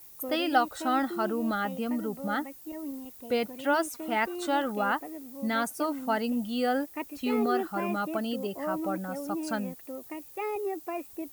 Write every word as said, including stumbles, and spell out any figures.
यस्तै लक्षणहरू मध्यम रूपमा पेट्रस फ्र्याक्चर वा नासोफरिन्गियल ट्युमरहरूमा पनि देखा पर्न सक्छन्।